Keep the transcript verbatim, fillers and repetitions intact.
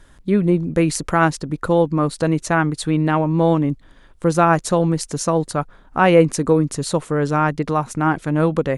You needn't be surprised to be called most any time between now and morning, for as I told Mister Salter, I ain't a-going to suffer as I did last night for nobody.